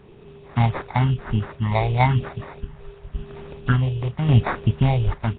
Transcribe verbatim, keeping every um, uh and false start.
as ISIS and IANSIS, and it debates the day of